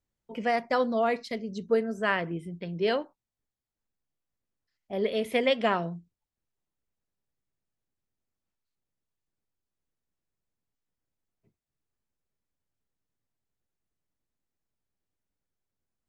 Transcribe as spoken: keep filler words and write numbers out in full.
que vai até o norte ali de Buenos Aires, entendeu? É- Esse é legal.